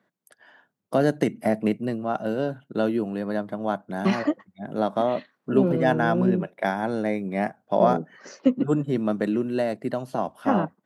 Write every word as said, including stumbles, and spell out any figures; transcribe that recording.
ก็จะติดแอกนิดหนึ่งว่า เออ เราอยู่โรงเรียนประจำจังหวัดนะ อะไรอย่างเงี้ย เราก็อืลูกพญานาคหมื่นเหมืม อนกัน อะไรอย่างเงี้ย เพราโอะ้ ว่ารุ่นฮิมมันเป็นรุ่นแรกที่ต้องสอบเขค้า ่ะ